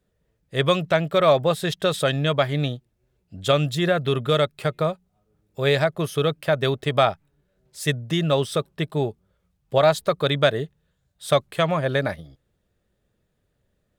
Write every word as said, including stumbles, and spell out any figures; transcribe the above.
ଏବଂ ତାଙ୍କର ଅବଶିଷ୍ଟ ସୈନ୍ୟବାହିନୀ ଜଞ୍ଜିରା ଦୁର୍ଗରକ୍ଷକ ଓ ଏହାକୁ ସୁରକ୍ଷା ଦେଉଥିବା ସିଦ୍ଦି ନୌଶକ୍ତିକୁ ପରାସ୍ତ କରିବାରେ ସକ୍ଷମ ହେଲେ ନାହିଁ ।